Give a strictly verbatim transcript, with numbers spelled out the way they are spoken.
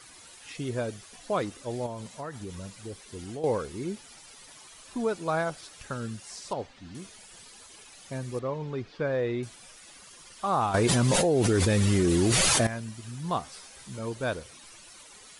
She had quite a long argument with the Lory, who at last turned sulky and would only say, "I am older than you and must know better."